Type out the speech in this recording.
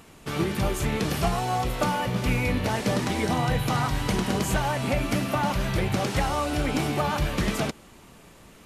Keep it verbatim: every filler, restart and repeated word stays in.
回頭是方發現大學已開花，拳頭殺氣軟化，眉頭有了牽掛。